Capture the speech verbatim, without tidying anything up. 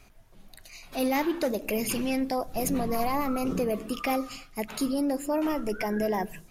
El hábito de crecimiento es moderadamente vertical, adquiriendo formas de candelabro.